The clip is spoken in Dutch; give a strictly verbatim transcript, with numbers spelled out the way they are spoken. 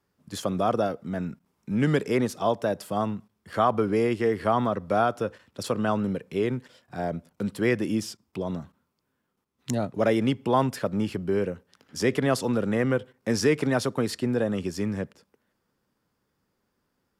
Dus vandaar dat mijn nummer één is altijd van ga bewegen, ga naar buiten. Dat is voor mij al nummer één. Um, een tweede is plannen. Ja. Wat je niet plant, gaat niet gebeuren. Zeker niet als ondernemer en zeker niet als je ook nog eens kinderen en een gezin hebt.